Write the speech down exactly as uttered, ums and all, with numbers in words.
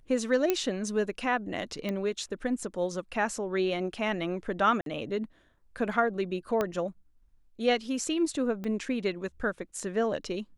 His relations with a cabinet in which the principles of Castlereagh and Canning predominated could hardly be cordial, yet he seems to have been treated with perfect civility.